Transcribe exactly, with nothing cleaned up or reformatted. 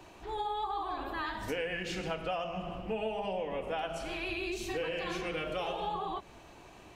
More of that. They should have done more of that. They should, they have, done should have done more.